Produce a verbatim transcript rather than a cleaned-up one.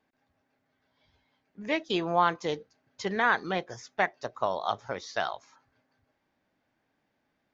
Vicky wanted to not make a spectacle of herself.